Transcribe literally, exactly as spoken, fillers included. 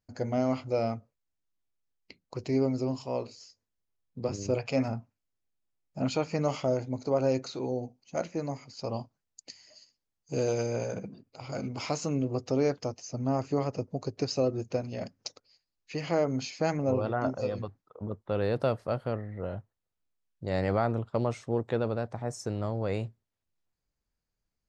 كان معايا واحدة كنت جايبها من زمان خالص، بس مم. راكنها. انا مش عارف ايه نوعها، مكتوب عليها اكس او، مش عارف ايه نوعها الصراحة. أه حاسس ان البطارية بتاعت السماعة في واحدة ممكن تفصل قبل التانية يعني. في حاجة مش فاهم انا هو لا، البتاع هي ده. بط... بطاريتها في اخر، يعني بعد الخمس شهور كده بدأت احس ان هو ايه،